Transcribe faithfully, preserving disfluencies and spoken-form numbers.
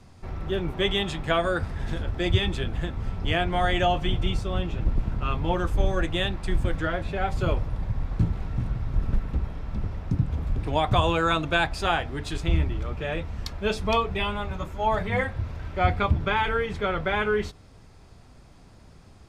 Getting big engine cover, big engine, Yanmar eight L V diesel engine. Uh, motor forward again, two foot drive shaft, so you can walk all the way around the back side, which is handy, okay? This boat down under the floor here, got a couple batteries, got a battery